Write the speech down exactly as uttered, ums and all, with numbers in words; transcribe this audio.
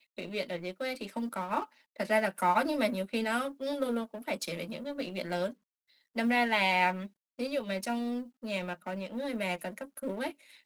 Bệnh viện ở dưới quê thì không có, thật ra là có nhưng mà nhiều khi nó cũng luôn luôn cũng phải chuyển về những cái bệnh viện lớn. Đâm ra là ví dụ mà trong nhà mà có những người mà cần cấp cứu ấy,